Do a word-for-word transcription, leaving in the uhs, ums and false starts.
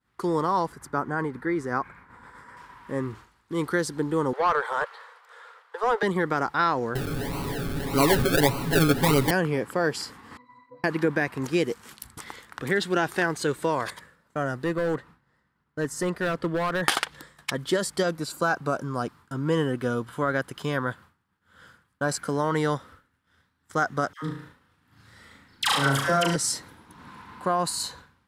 cooling off. It's about ninety degrees out. And me and Chris have been doing a water hunt. We've only been here about an hour. But I looked at it down here at first. I had to go back and get it. But here's what I found so far. Found a big old lead sinker out the water. I just dug this flat button like a minute ago before I got the camera. Nice Colonial flat button. And I found this cross